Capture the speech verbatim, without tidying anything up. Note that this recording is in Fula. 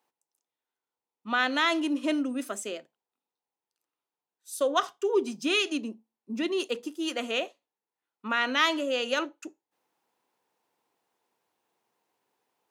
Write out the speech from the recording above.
ma nangin hendu wifa seeɗa so waxtuuji jeeɗiɗi njoni e kikiiɗe he ma nange he yaltu